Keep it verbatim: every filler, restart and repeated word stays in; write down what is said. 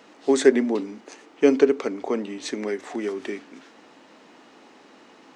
好細啲門，讓得啲貧困兒成為富有的。